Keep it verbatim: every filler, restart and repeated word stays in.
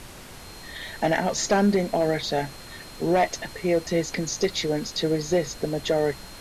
An outstanding orator, Rhett appealed to his constituents to resist the majority